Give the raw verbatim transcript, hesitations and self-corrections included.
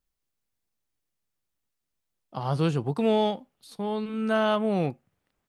ああ、どうでしょう。僕も、そんなもう、